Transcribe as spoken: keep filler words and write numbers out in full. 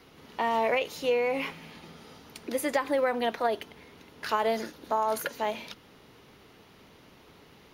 Uh, right here, this is definitely where I'm going to put like cotton balls if I